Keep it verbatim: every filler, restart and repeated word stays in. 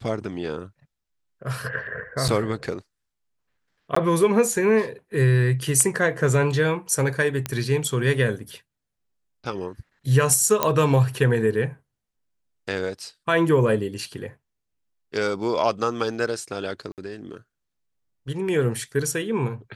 yapardım ya. Sor bakalım. Abi o zaman seni e, kesin kay- kazanacağım, sana kaybettireceğim soruya geldik. Tamam. Yassıada mahkemeleri Evet. hangi olayla ilişkili? Ee, bu Adnan Menderes'le alakalı değil mi? Bilmiyorum, şıkları sayayım mı?